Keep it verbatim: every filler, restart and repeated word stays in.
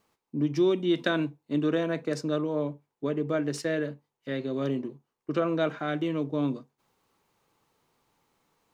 ndu jooɗi tan e ndu rena kesngal o waɗi balɗe seeɗa heege wari ndu. Ɗutal ngal haalino gonga.